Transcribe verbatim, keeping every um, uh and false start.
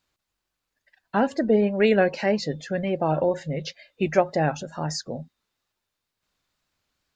After being relocated to a nearby orphanage, he dropped out of high school.